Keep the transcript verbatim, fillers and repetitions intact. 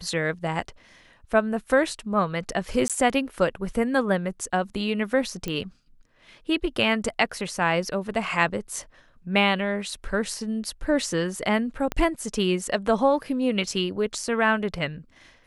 observe that, from the first moment of his setting foot within the limits of the university, he began to exercise over the habits, manners, persons, purses, and propensities of the whole community which surrounded him,